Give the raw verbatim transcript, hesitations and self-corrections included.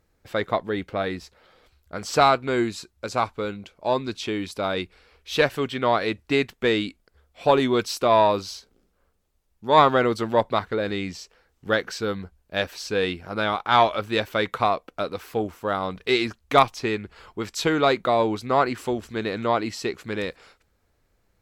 F A Cup replays. And sad news has happened on the Tuesday. Sheffield United did beat Hollywood stars Ryan Reynolds and Rob McElhenney's Wrexham F C, and they are out of the F A Cup at the fourth round. It is gutting, with two late goals, ninety-fourth minute and ninety-sixth minute.